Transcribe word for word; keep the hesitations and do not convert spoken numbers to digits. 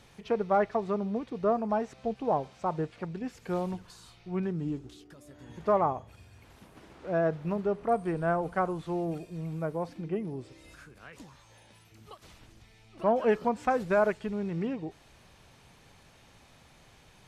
ele vai causando muito dano mais pontual, sabe? Ele fica beliscando o inimigo. Então olha lá, é, não deu pra ver, né? O cara usou um negócio que ninguém usa. Então ele, quando sai zero aqui no inimigo,